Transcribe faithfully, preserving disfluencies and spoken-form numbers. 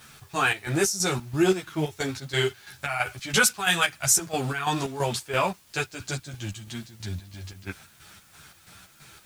playing. And this is a really cool thing to do. Uh, if you're just playing like a simple round the world fill,